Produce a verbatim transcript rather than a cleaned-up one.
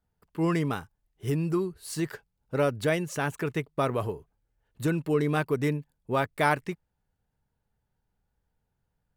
पूर्णिमा हिन्दू, सिख र जैन सांस्कृतिक पर्व हो जुन पूर्णिमाको दिन वा कार्तिक